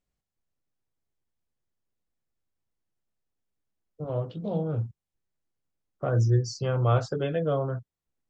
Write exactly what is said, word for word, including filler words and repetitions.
Ó, que bom, né? Fazer assim a massa é bem legal, né?